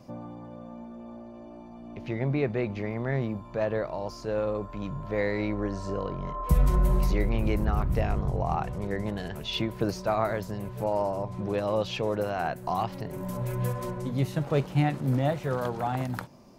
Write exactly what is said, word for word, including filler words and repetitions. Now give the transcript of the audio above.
If you're gonna be a big dreamer, you better also be very resilient, because you're gonna get knocked down a lot and you're gonna shoot for the stars and fall well short of that often. You simply can't measure Orion